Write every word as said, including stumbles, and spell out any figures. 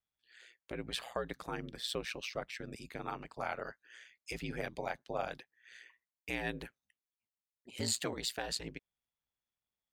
But it was hard to climb the social structure and the economic ladder if you had black blood. And his story is fascinating